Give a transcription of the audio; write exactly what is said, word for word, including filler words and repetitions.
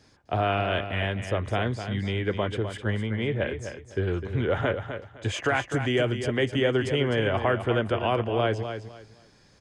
Uh, and sometimes you need a bunch of screaming meatheads to uh, distract the other, to make the other team hard for them to audibilize.